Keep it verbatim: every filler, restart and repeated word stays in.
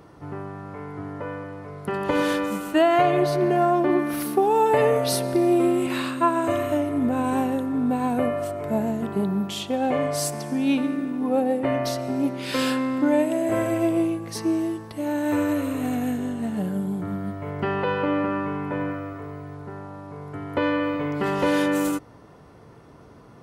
There's no force behind my mouth, but in just three words he brings you down.